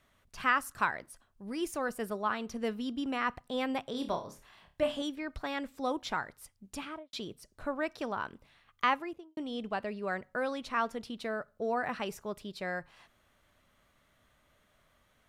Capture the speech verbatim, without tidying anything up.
Task cards, resources aligned to the V B map and the ABLES, behavior plan flowcharts, data sheets, curriculum, everything you need, whether you are an early childhood teacher or a high school teacher.